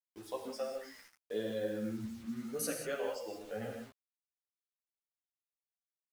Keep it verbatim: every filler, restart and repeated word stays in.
كورسات مثلا مسكينه اصلا، فاهم؟